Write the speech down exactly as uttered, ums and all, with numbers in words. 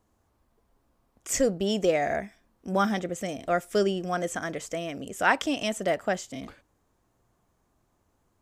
to be there one hundred percent or fully wanted to understand me. So I can't answer that question.